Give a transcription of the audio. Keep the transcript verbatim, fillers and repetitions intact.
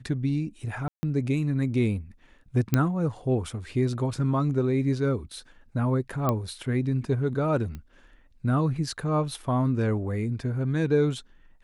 to be, it happened again and again, that now a horse of his got among the lady's oats, now a cow strayed into her garden, now his calves found their way into her meadows,